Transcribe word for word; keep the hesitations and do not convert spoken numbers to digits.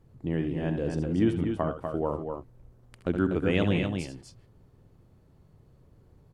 near the end as an amusement park for a group of aliens.